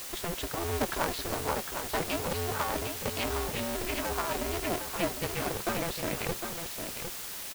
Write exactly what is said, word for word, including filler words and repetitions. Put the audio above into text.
Çünkü onunla karşılamak arkadaşlar en iyi hali, en iyi hali, en iyi hali de hissediyorum. Öyle söyleyeyim.